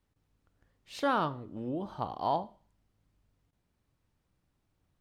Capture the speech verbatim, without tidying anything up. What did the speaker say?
上午好。